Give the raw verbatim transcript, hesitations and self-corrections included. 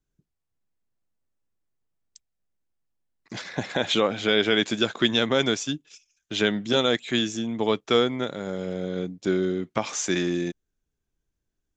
Genre, j'a- J'allais te dire Queen Yaman aussi. J'aime bien la cuisine bretonne euh, de par ses